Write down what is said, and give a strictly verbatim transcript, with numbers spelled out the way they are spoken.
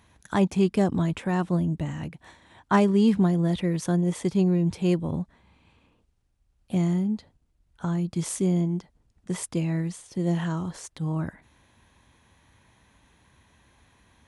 I take up my traveling bag. I leave my letters on the sitting room table, and I descend the stairs to the house door.